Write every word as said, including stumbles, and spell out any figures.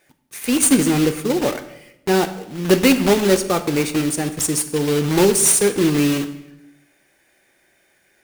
feces on the floor. Now, the big homeless population in San Francisco will most certainly